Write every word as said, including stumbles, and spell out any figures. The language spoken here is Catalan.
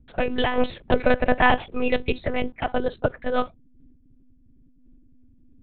Coi blancs, el retratat mira fixament cap a l'espectador.